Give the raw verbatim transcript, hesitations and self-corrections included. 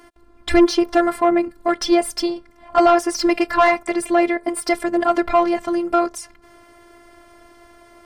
Twin sheet thermoforming, or T S T, allows us to make a kayak that is lighter and stiffer than other polyethylene boats.